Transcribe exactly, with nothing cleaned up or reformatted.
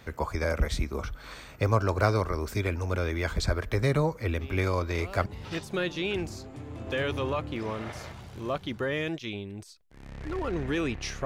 recogida de residuos. Hemos logrado reducir el número de viajes a vertedero, el empleo de cam... It's my jeans. They're the lucky ones. Lucky brand jeans. No one really